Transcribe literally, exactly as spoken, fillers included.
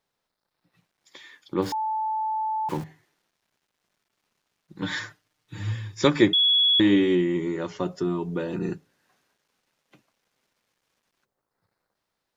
Lo s***o. So che ha fatto bene.